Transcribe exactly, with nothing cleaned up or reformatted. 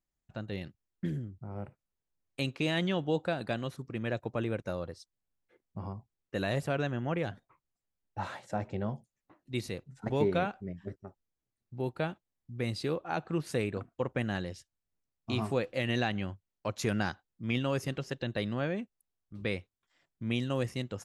Bastante bien. A ver, ¿En qué año Boca ganó su primera Copa Libertadores? ajá. ¿Te la debes saber de memoria? Ay, ¿sabes qué no? Dice, ¿Sabes qué Boca, me cuesta? Boca venció a Cruzeiro por penales y Ajá. fue en el año opción A, mil novecientos setenta y nueve, B,